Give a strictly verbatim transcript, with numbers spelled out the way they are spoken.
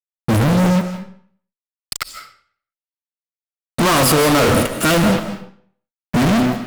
まあそうなるね。あの